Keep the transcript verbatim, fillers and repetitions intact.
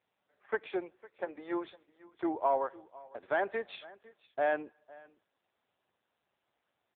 friction can be used to our advantage, and